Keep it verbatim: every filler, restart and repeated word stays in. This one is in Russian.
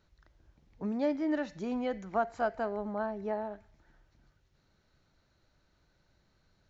У меня день рождения двадцатого мая.